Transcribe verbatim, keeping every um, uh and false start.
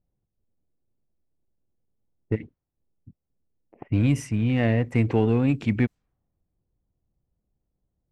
Sim, sim, é, tem toda uma equipe.